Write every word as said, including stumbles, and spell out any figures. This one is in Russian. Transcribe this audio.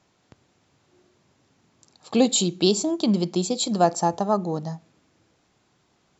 включи песенки две тысячи двадцатого года